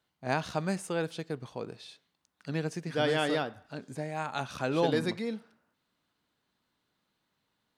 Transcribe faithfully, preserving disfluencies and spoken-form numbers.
היה חמישה עשר אלף שקל בחודש. אני רציתי חמישה עשר... זה היה היעד. זה היה החלום. של איזה גיל?